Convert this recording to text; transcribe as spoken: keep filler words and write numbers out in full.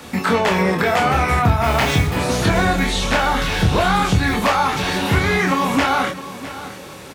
Kogaś sebičná, lážlivá, výrovná.